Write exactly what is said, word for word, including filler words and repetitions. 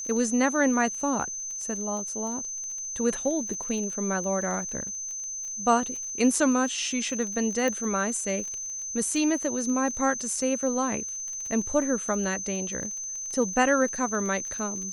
"It was never in my thought," said Launcelot, "to withhold the queen from my lord Arthur. But, insomuch she should have been dead for my sake, meseemeth it was my part to save her life, and put her from that danger, till better recover might come.